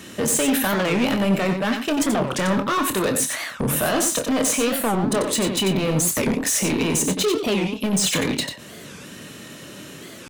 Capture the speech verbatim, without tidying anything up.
Let's see family and then go back into lockdown afterwards. Well, first, let's hear from Doctor Julian Spinks, who is a G P in Strood.